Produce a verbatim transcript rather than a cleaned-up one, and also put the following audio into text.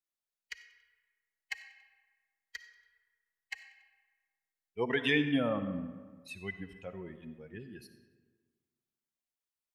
Добрый день. Сегодня второе января, если